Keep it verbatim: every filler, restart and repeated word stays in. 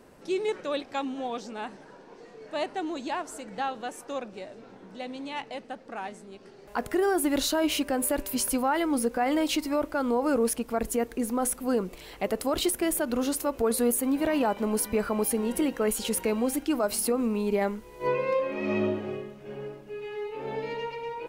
Какими только можно. Поэтому я всегда в восторге. Для меня это праздник. Открыла завершающий концерт фестиваля музыкальная четверка «Новый русский квартет» из Москвы. Это творческое содружество пользуется невероятным успехом у ценителей классической музыки во всем мире.